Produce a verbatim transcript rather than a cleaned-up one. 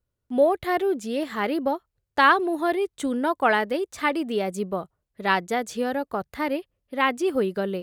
ମୋଠାରୁ ଯିଏ ହାରିବ, ତା ମୁହଁରେ ଚୂନକଳା ଦେଇ ଛାଡ଼ି ଦିଆଯିବ, ରାଜା ଝିଅର କଥାରେ ରାଜି ହୋଇଗଲେ ।